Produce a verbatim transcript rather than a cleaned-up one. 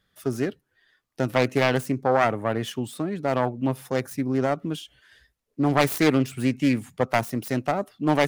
fazer. Portanto, vai tirar assim para o ar várias soluções, dar alguma flexibilidade, mas não vai ser um dispositivo para estar sempre sentado, não vai